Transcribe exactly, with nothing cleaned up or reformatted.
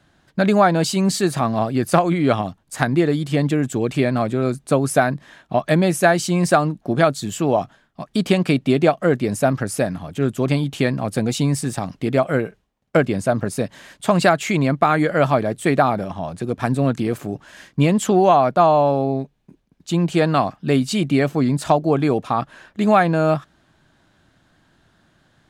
那另外呢，新市场啊也遭遇啊惨烈的一天，就是昨天啊，就是周三哦 ，M S C I 新兴市场股票指数啊，哦一天可以跌掉 百分之二点三 哈，就是昨天一天哦，整个新兴市场跌掉二。二点三 percent 创下去年八月二号以来最大的哈这个盘中的跌幅，年初啊到今天呢、啊、累计跌幅已经超过 百分之六。另外呢